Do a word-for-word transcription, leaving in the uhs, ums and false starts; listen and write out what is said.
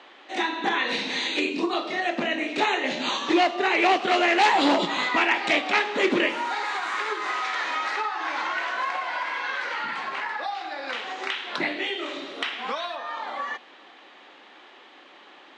Cantar y tú no quieres predicar, Dios trae otro de lejos para que cante y predique. Termino.